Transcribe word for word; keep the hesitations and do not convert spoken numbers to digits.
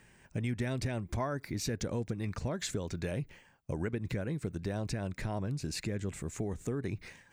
A new downtown park is set to open in Clarksville today. A ribbon cutting for the downtown commons is scheduled for four thirty.